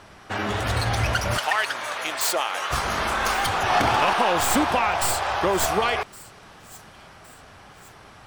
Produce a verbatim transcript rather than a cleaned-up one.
Harden inside. Oh, Zubac goes right.